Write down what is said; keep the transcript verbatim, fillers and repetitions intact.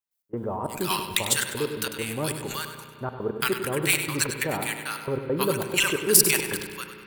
எங்க office pass கூட சும்மா இருக்கும். நான் அவர்கிட்ட ஏதாவது கேள்வி கேட்டா அவர் கையில மனசு எடுத்து